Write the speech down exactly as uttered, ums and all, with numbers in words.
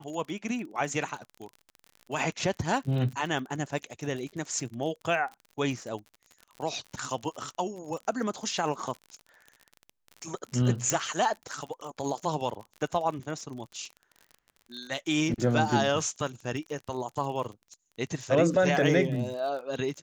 هو بيجري وعايز يلحق الكوره، واحد شاتها، انا انا فجاه كده لقيت نفسي في موقع كويس قوي، رحت خب... او قبل ما تخش على الخط اتزحلقت خب... طلعتها بره. ده طبعا في نفس الماتش. لقيت بقى يا اسطى الفريق طلعتها بره، لقيت الفريق بتاعي لقيت